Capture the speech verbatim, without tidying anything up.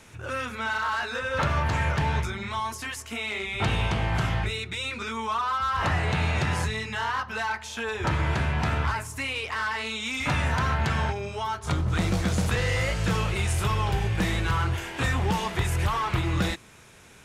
Of my love, where all the monsters came. Me being blue eyes in a black shirt. I stay eyeing you, have no one to blame. Cause the door is open and the wolf is coming.